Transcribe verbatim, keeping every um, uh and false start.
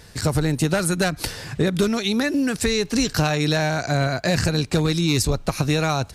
إيقاف الانتظار زاد يبدو أنه إيمان في طريقها إلى آخر الكواليس والتحضيرات